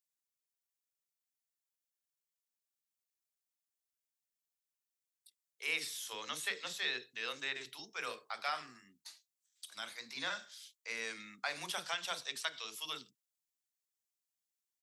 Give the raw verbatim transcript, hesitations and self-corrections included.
Eso, no sé, no sé de dónde eres tú, pero acá en Argentina eh, hay muchas canchas, exacto, de fútbol.